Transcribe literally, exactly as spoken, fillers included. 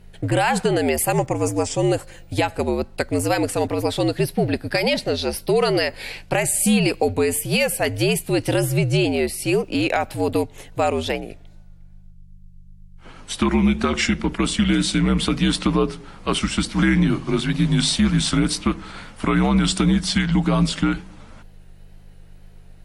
гражданами самопровозглашенных, якобы вот так называемых самопровозглашенных республик. И, конечно же, стороны просили ОБСЕ содействовать разведению сил и отводу вооружений. Стороны также попросили СММ содействовать осуществлению разведения сил и средств в районе станицы Люганская